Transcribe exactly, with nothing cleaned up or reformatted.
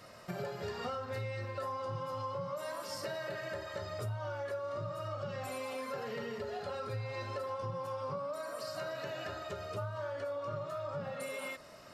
हमें तो अक्सर पाड़ो हरिवर, हमें तो अक्सर पाड़ो हरि।